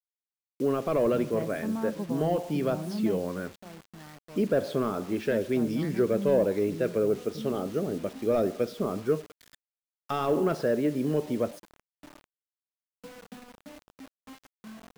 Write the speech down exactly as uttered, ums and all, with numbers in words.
una parola ricorrente, motivazione. I personaggi, cioè quindi il giocatore che interpreta quel personaggio, ma in particolare il personaggio, ha una serie di motivazioni.